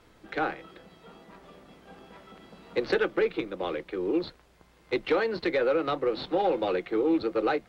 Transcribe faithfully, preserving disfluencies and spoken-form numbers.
kind. Instead of breaking the molecules, it joins together a number of small molecules of the light